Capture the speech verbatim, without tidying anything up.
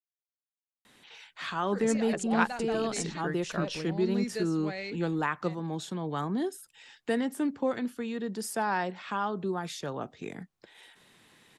how they're Yeah, it's making you got to be feel and how super they're contributing genuinely this to way. your lack of And emotional wellness, then it's important for you to decide, how do I show up here?